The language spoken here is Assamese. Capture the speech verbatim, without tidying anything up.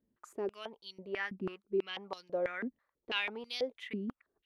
হেক্সাগন ইণ্ডিয়া গেট বিমানবন্দৰৰ টাৰ্মিনেল থ্ৰী